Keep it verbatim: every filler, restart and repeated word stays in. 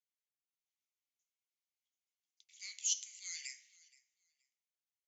Бабушка Валя.